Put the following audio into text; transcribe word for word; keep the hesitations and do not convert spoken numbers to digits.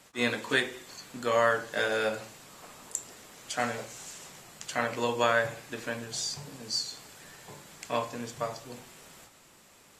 being a quick guard, uh, trying to trying to blow by defenders as often as possible.